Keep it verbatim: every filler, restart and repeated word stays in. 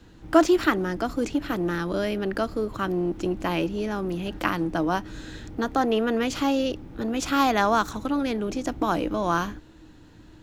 ก็ที่ผ่านมาก็คือที่ผ่านมาเว้ยมันก็คือความจริงใจที่เรามีให้กันแต่ว่าณตอนนี้มันไม่ใช่มันไม่ใช่แล้วอะเขาก็ต้องเรียนรู้ที่จะปล่อยเปล่าวะ